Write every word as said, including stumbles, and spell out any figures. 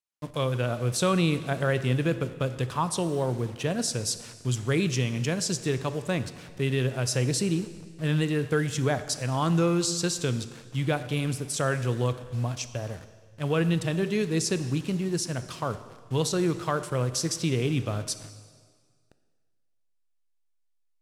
oh, the, with Sony uh, right at the end of it, but but the console war with Genesis was raging, and Genesis did a couple things. They did a Sega C D, and then they did a thirty-two X, and on those systems, you got games that started to look much better. And what did Nintendo do? They said, we can do this in a cart. We'll sell you a cart for like sixty to eighty bucks.